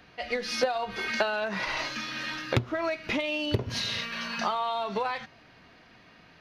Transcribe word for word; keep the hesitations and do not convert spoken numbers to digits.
Get yourself uh, acrylic paint, uh, black